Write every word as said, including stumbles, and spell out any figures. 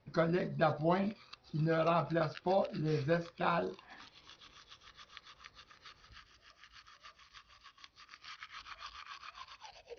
collecte d'appoint qui ne remplace pas les escales.